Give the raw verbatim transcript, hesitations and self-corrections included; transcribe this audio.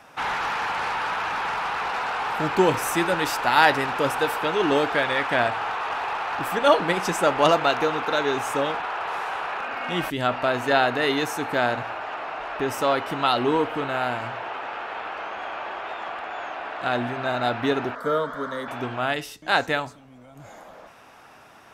Com torcida no estádio, a torcida ficando louca, né, cara? E finalmente essa bola bateu no travessão. Enfim, rapaziada, é isso, cara. Pessoal aqui maluco na... ali na, na beira do campo, né, e tudo mais. Ah, tem um...